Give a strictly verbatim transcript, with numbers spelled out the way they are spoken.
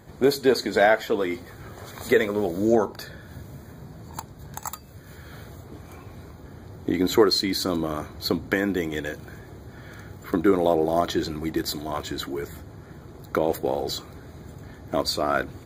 This disc is actually getting a little warped. You can sort of see some uh, some bending in it from doing a lot of launches, and we did some launches with golf balls outside.